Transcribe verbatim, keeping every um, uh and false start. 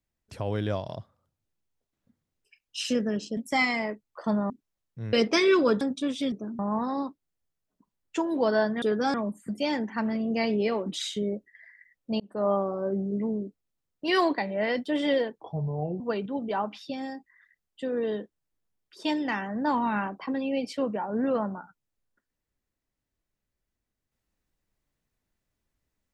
调味料啊。是的，是在可能、嗯、对，但是我就是的哦，中国的那觉得那种福建他们应该也有吃那个鱼露，因为我感觉就是可能纬度比较偏，就是偏南的话，他们因为气候比较热嘛。